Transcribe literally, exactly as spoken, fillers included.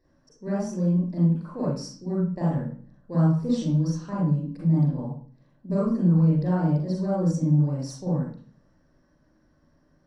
Wrestling and quoits were better, while fishing was highly commendable, both in the way of diet as well as in the way of sport.